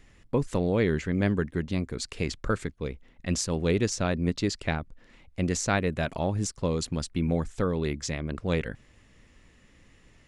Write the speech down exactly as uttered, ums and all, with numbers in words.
Both the lawyers remembered Gordyenko's case perfectly, and so laid aside Mitya's cap and decided that all his clothes must be more thoroughly examined later.